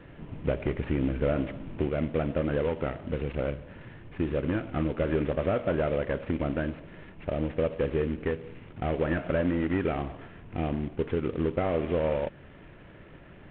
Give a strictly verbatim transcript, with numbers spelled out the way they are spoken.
d'aquí que siguin més grans puguem plantar una llavor que vés a saber si germina. En ocasions ha passat, al llarg d'aquests cinquanta anys s'ha demostrat que gent que ha guanyat Premi Vila, potser locals o